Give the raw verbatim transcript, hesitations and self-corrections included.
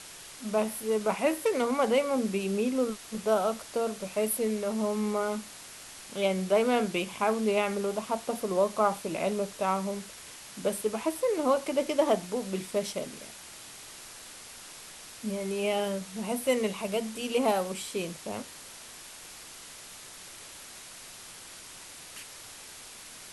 بس بحس ان هما دايما بيميلوا لده اكتر، بحيث ان هما يعني دايما بيحاولوا يعملوا ده حتى في الواقع في العلم بتاعهم. بس بحس ان هو كده كده هتبوء بالفشل يعني. يعني بحس ان الحاجات دي ليها وشين، فاهم؟